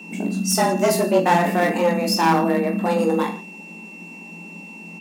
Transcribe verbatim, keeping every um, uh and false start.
So this would be better for an interview style where you're pointing the mic.